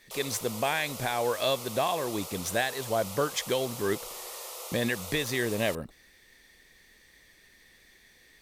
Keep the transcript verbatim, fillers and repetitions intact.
The buying power of the dollar weakens. That is why Birch Gold Group, man, they're busier than ever.